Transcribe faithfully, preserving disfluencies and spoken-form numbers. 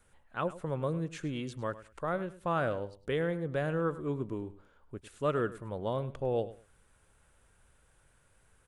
Out from among the trees marched private files bearing the banner of Oogaboo, which fluttered from a long pole.